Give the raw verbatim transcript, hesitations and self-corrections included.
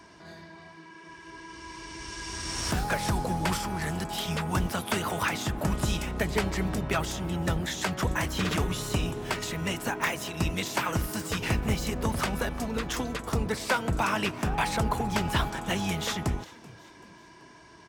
感受过无数人的体温，到最后还是孤寂。但认真不表示你能胜出爱情游戏。谁没在爱情里面杀了自己？那些都藏在不能触碰的伤疤里，把伤口隐藏来掩饰